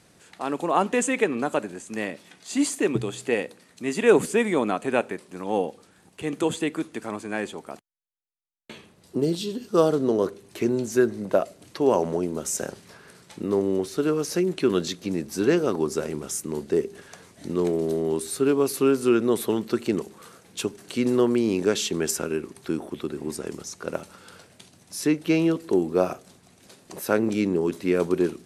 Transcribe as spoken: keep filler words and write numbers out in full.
あのこの安定政権の中でですね、システムとしてねじれを防ぐような手立てっていうのを検討していくっていう可能性ないでしょうか。ねじれがあるのが健全だとは思いませんの。それは選挙の時期にずれがございますのでの、それはそれぞれのその時の直近の民意が示されるということでございますから、政権与党が参議院において敗れる